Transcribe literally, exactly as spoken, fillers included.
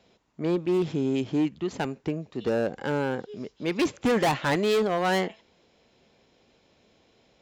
Maybe he he do something to the uh maybe steal the honey or what